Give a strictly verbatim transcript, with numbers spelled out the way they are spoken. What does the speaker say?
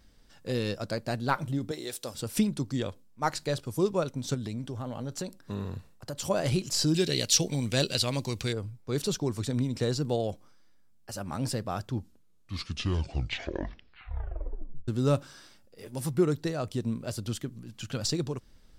Øh, og der, der er et langt liv bagefter, så fint, du giver maks gas på fodbolden, så længe du har nogle andre ting. Mm. Og der tror jeg helt tidligt, at jeg tog nogle valg, altså om at gå på, på efterskole, for eksempel niende klasse, hvor altså mange sagde bare, du, du skal til at have kontrol. Så videre. Hvorfor bliver du ikke der og giver den, altså du skal, du skal være sikker på det.